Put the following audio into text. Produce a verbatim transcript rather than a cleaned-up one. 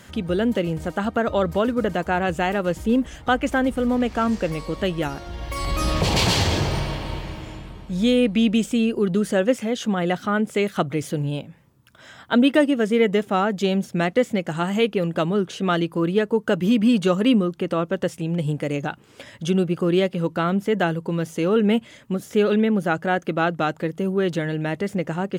की बुलंद तरीन सतह पर और बॉलीवुड अदाकारा ज़ायरा वसीम पाकिस्तानी फिल्मों में काम करने को तैयार। ये बीबीसी उर्दू सर्विस है। शुमाइला खान से खबरें सुनिए। अमेरिका के वज़ीर दिफा जेम्स मैटिस ने कहा है कि उनका मुल्क शिमाली कोरिया को कभी भी जौहरी मुल्क के तौर पर तस्लीम नहीं करेगा। जनूबी कोरिया के हुकाम से दारहुकूमत सियोल में सियोल में मुज़ाकरात के बाद बात करते हुए जनरल मैटिस ने कहा कि